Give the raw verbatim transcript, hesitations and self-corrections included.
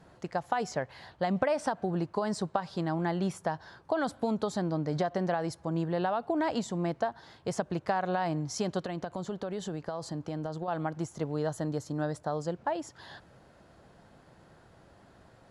Pfizer. La empresa publicó en su página una lista con los puntos en donde ya tendrá disponible la vacuna y su meta es aplicarla en ciento treinta consultorios ubicados en tiendas Walmart distribuidas en diecinueve estados del país.